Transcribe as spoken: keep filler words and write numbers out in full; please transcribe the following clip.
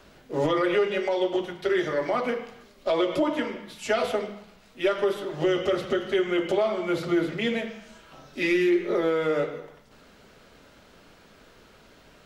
В районі мало бути три громади, але потім з часом якось в перспективний план внесли зміни і е,